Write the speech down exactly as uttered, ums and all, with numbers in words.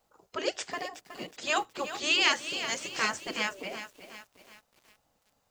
política, né? Que eu, que, que assim, nesse caso, teria a ver.